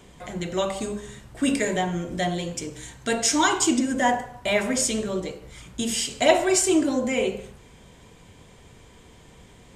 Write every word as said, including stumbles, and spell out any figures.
and they block you quicker than, than LinkedIn. But try to do that every single day. If every single day